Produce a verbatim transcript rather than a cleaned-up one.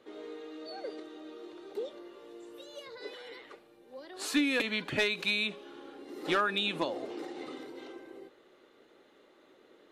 See ya, baby Peggy. You're an evil.